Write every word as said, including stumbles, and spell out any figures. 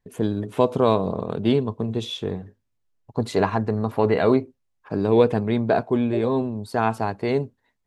في الفترة دي ما كنتش ما كنتش إلى حد ما فاضي قوي، فاللي هو تمرين بقى كل يوم ساعة ساعتين.